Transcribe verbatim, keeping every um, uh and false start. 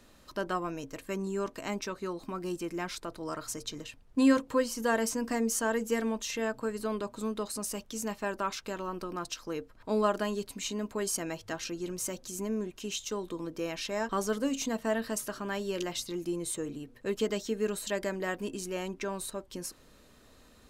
da davam edir və New-York ən çox yoluxma qeyd edilən ştat olaraq seçilir. New-York Polis İdarəsinin komissarı Dermot Shea Covid on doqquzun doxsan səkkiz nəfərdə aşkarlandığını açıqlayıb. Onlardan yetmişinin polis əməkdaşı, iyirmi səkkizinin mülki işçi olduğunu deyən Shea, hazırda üç nəfərin xəstəxanaya yerləşdirildiyini söyləyib. Ölkədəki virus rəqəmlərini izləyən Johns Hopkins